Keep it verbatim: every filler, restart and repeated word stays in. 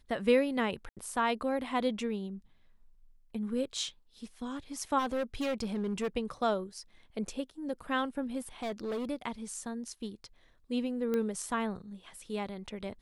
That very night Prince Sigurd had a dream, in which he thought his father appeared to him in dripping clothes, and taking the crown from his head laid it at his son's feet, leaving the room as silently as he had entered it.